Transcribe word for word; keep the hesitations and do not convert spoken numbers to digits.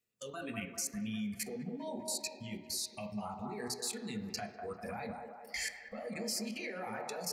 eliminates the need for most use of model years, certainly in the type of work that I do. Well, you'll see here, I just